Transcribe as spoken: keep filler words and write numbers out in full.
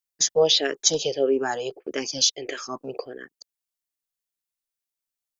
باشد چه کتابی برای کودکش انتخاب می‌کند.